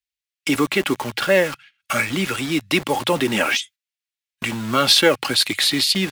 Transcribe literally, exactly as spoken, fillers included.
évoquait au contraire un lévrier débordant d'énergie, d'une minceur presque excessive